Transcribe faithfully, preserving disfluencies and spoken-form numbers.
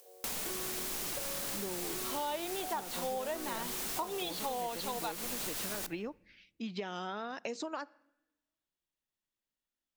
เฮ้ยมีจัดโชว์ด้วยนะต้องมีโชว์โชว์แบบse echan al río y ya eso no